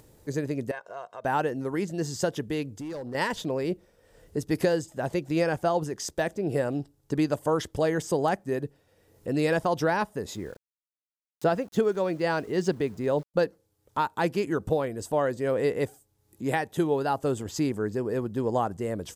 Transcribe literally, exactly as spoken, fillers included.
there's anything about it. And the reason this is such a big deal nationally is because I think the N F L was expecting him to be the first player selected in the N F L draft this year. So I think Tua going down is a big deal, but I, I get your point as far as, you know, if you had Tua without those receivers, it, it would do a lot of damage